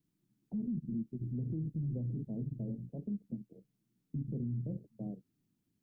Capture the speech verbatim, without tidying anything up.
Currently its location is occupied by a shopping center featuring bus bars.